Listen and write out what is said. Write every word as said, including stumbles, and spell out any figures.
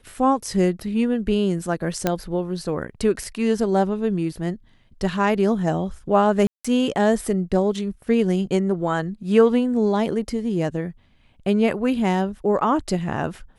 falsehood to human beings like ourselves will resort to excuse a love of amusement, to hide ill health, while they see us indulging freely in the one, yielding lightly to the other, and yet we have, or ought to have,